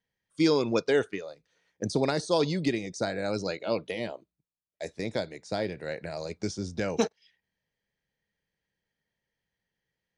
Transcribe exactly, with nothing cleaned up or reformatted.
feeling what they're feeling. And so when I saw you getting excited, I was like, oh, damn, I think I'm excited right now. Like, this is dope.